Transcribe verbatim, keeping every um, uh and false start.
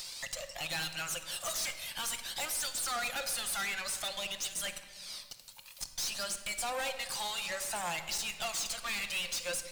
I did. I got up and I was like, oh shit. I was like, I'm so sorry, I'm so sorry. And I was fumbling and she was like, she goes, it's all right, Nicole, you're fine. She, oh, she took my I D and she goes,